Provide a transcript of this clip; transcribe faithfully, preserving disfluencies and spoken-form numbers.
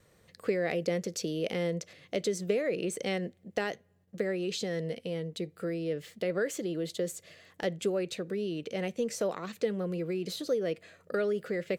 queer identity, and it just varies. And that variation and degree of diversity was just a joy to read. And I think so often when we read, especially like early queer fiction,